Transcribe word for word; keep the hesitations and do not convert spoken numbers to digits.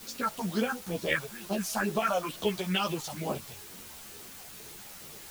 muestra tu gran poder al salvar a los condenados a muerte.